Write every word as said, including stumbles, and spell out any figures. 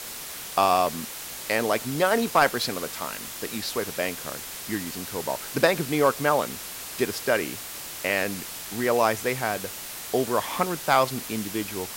Um, and like ninety-five percent of the time that you swipe a bank card, you're using COBOL. The Bank of New York Mellon did a study and realized they had over one hundred thousand individual